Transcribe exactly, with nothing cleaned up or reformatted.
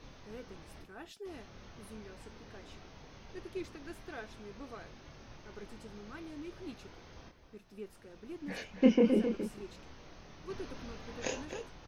Это не страшное? Изумлялся приказчик. Да какие ж тогда страшные бывают? Обратите внимание на их личико. Мертвецкая бледность, глаза как свечки. Вот эту кнопку только нажать,